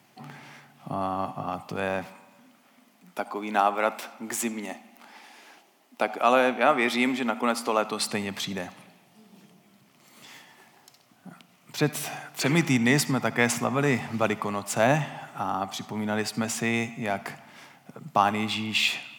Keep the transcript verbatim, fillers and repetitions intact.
A, a to je takový návrat k zimě. Tak ale já věřím, že nakonec to léto stejně přijde. Před třemi týdny jsme také slavili Velikonoce a připomínali jsme si, jak Pán Ježíš